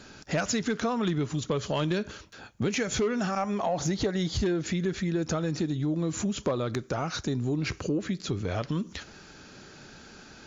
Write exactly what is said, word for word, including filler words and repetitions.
Herzlich willkommen, liebe Fußballfreunde. Wünsche erfüllen haben auch sicherlich viele, viele talentierte junge Fußballer gedacht, den Wunsch, Profi zu werden.